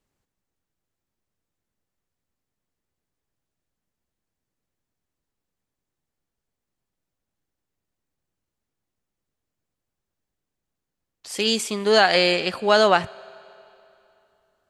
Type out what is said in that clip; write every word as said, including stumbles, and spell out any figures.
Sí, sin duda, eh, he jugado bastante.